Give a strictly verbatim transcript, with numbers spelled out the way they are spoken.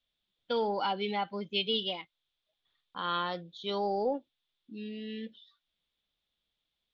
तो अभी मैं पूछती हूँ, ठीक है। आ, जो हम्म,